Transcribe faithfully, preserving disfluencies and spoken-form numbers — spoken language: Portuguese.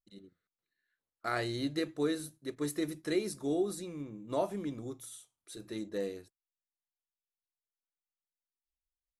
Aí depois, depois teve três gols em nove minutos, pra você ter ideia.